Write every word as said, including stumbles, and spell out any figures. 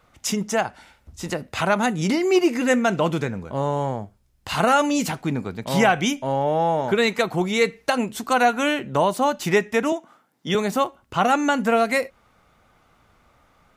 진짜 진짜 바람 한 일 밀리그램만 넣어도 되는 거예요. 어. 바람이 잡고 있는 거거든요. 기압이. 어. 어. 그러니까 거기에 딱 숟가락을 넣어서 지렛대로 이용해서 바람만 들어가게